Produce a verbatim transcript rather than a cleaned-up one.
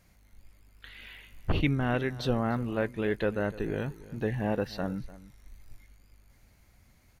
He married Joan Legg later that year; they had a son.